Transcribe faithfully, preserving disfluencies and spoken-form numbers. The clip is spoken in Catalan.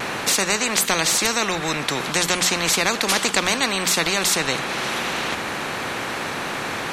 C D d'instal·lació de l'Ubuntu, des d'on s'iniciarà automàticament en inserir el C D.